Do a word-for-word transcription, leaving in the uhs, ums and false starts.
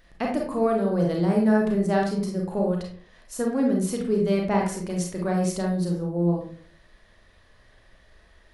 At the corner where the lane opens out into the court, some women sit with their backs against the grey stones of the wall.